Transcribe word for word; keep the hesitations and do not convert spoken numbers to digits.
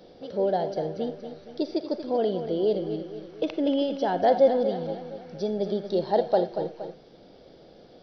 थोड़ा जल्दी, किसी को थोड़ी देर में, इसलिए ज़्यादा ज़रूरी है जिंदगी के हर पल को